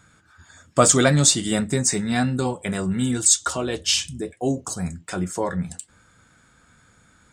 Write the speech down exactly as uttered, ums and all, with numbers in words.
Pasó el año siguiente enseñando en el Mills College de Oakland, California.